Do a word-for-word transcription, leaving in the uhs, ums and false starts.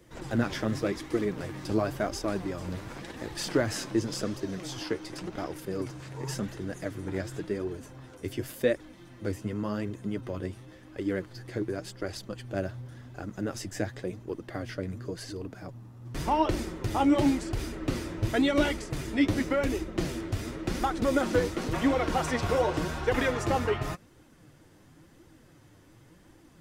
And that translates brilliantly to life outside the army. Stress isn't something that's restricted to the battlefield, it's something that everybody has to deal with. If you're fit, both in your mind and your body, uh, you're able to cope with that stress much better. Um, and that's exactly what the para-training course is all about. Heart and lungs and your legs need to be burning. Maximum effort if you want to pass this course. Does everybody understand me?